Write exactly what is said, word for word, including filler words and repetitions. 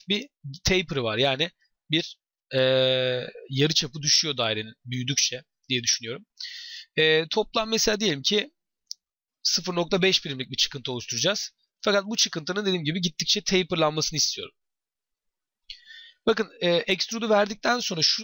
bir taper var. Yani bir e, yarıçapı düşüyor dairenin büyüdükçe diye düşünüyorum. E, toplam mesela diyelim ki sıfır nokta beş birimlik bir çıkıntı oluşturacağız. Fakat bu çıkıntının dediğim gibi gittikçe taperlanmasını istiyorum. Bakın e, extrude'u verdikten sonra şu